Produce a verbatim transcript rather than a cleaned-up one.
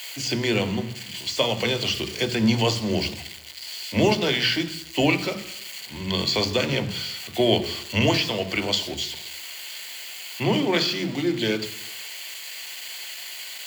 с миром, ну, стало понятно, что это невозможно. Можно решить только созданием такого мощного превосходства. Ну и у России были для этого